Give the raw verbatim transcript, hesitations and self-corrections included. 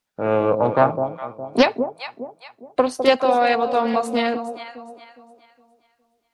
Uh, OK? Jo, prostě to je o tom vlastně